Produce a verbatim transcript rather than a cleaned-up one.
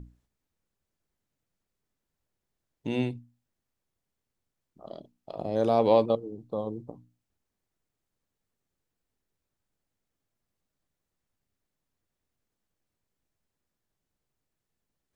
امم. هيلعب اه دوري الابطال.